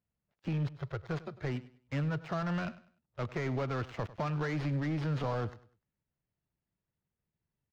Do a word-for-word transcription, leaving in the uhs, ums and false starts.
teams to participate in the tournament, okay, whether it's for fundraising reasons or